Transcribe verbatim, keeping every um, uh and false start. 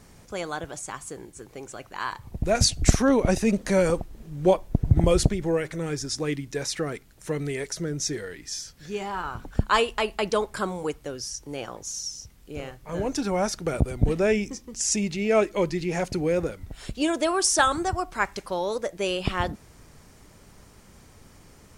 play a lot of assassins and things like that. That's true. I think uh, what most people recognize as Lady Deathstrike from the X-Men series. Yeah. I, I, I don't come with those nails. Yeah. I wanted to ask about them. Were they C G or, or did you have to wear them? You know, there were some that were practical, that they had